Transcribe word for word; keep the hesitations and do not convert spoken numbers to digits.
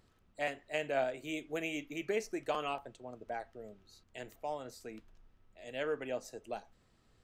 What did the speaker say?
And and uh, he when he he'd basically gone off into one of the back rooms and fallen asleep, and everybody else had left.